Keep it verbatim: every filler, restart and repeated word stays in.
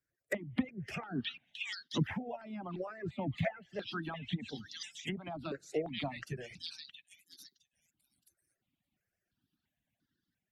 A big part of who I am and why I'm so passionate for young people, even as an old guy today.